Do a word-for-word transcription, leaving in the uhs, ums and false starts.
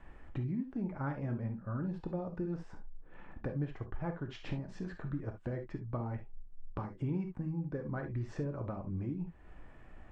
Do you think I am in earnest about this? That Mister Packard's chances could be affected by, by anything that might be said about me?